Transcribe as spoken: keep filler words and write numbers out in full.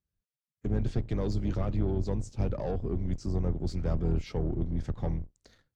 im Endeffekt genauso wie Radio sonst halt auch irgendwie zu so einer großen Werbeshow irgendwie verkommen.